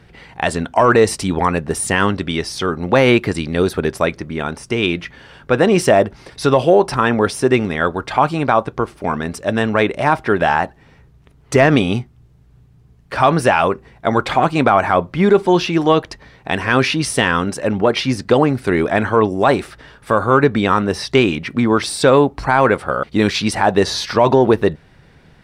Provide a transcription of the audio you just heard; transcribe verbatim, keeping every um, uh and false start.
As an artist, he wanted the sound to be a certain way because he knows what it's like to be on stage. But then he said, so the whole time we're sitting there, we're talking about the performance, and then right after that, Demi comes out and we're talking about how beautiful she looked and how she sounds and what she's going through and her life for her to be on the stage. We were so proud of her. You know, she's had this struggle with a